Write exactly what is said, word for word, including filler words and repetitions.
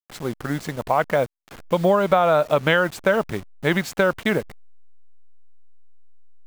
actually producing a podcast, but more about a, a marriage therapy. Maybe it's therapeutic.